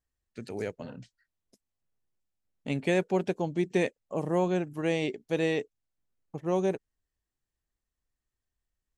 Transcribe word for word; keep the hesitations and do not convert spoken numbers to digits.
Te, te voy a poner. ¿En qué deporte compite Roger Bray, Bre, Roger